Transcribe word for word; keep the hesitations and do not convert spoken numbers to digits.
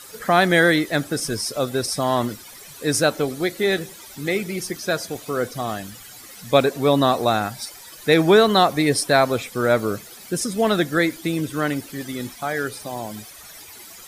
primary emphasis of this psalm is that the wicked may be successful for a time, but it will not last. They will not be established forever. This is one of the great themes running through the entire psalm.